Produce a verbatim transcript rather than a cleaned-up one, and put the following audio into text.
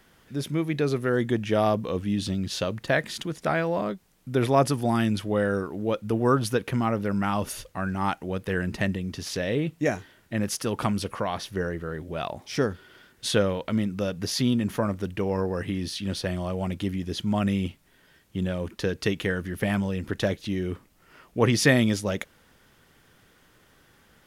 This movie does a very good job of using subtext with dialogue. There's lots of lines where what the words that come out of their mouth are not what they're intending to say. Yeah. And it still comes across very, very well. Sure. So, I mean, the the scene in front of the door where he's, you know, saying, "Oh, I want to give you this money, you know, to take care of your family and protect you." What he's saying is like,